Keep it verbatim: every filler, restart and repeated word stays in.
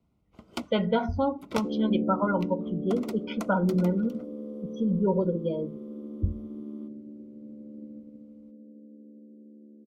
Cette version contient des paroles en portugais écrites par lui-même, Silvio Rodrigues.